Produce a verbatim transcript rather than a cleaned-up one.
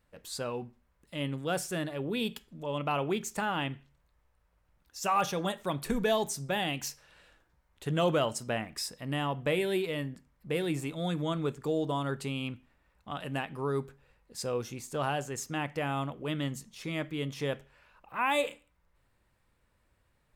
So in less than a week, well, in about a week's time, Sasha went from two belts Banks to no belts Banks. And now Bayley and Bayley's the only one with gold on her team uh, in that group. So she still has the SmackDown Women's Championship. I